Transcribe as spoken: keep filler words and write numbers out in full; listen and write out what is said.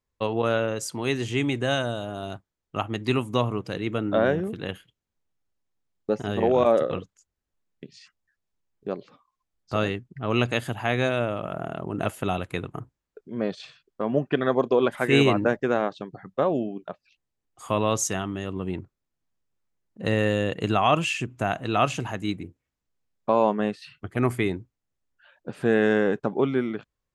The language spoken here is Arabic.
هو اسمه ايه ده، جيمي ده راح مديله في ظهره تقريبا في ايوه الاخر. بس ايوه فهو افتكرت. ماشي. يلا سؤال. طيب هقول لك اخر حاجة آه، ونقفل على كده بقى. ماشي، فممكن انا برضو اقول لك حاجه بعدها فين؟ كده عشان بحبها ونقفل. خلاص يا عم يلا بينا. آه العرش بتاع العرش الحديدي اه ماشي. مكانه فين؟ في طب قول لي